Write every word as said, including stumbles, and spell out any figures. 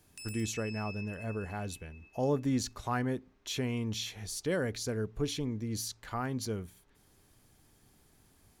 produced right now than there ever has been. All of these climate change hysterics that are pushing these kinds of